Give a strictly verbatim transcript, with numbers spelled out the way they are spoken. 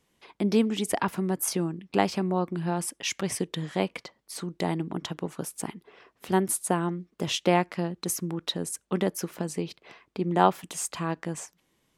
Indem du diese Affirmation gleich am Morgen hörst, sprichst du direkt zu deinem Unterbewusstsein, pflanzt Samen der Stärke, des Mutes und der Zuversicht, die im Laufe des Tages